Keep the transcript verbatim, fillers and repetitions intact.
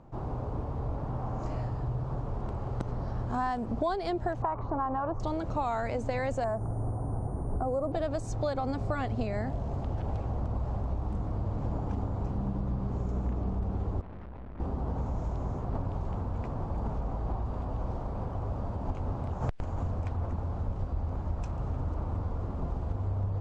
Uh, one imperfection I noticed on the car is there is a, a little bit of a split on the front here.